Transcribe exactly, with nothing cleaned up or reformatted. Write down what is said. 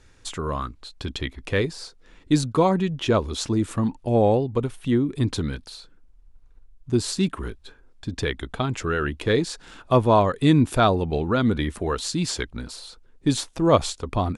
restaurant, to take a case, is guarded jealously from all but a few intimates. The secret, to take a contrary case, of our infallible remedy for seasickness is thrust upon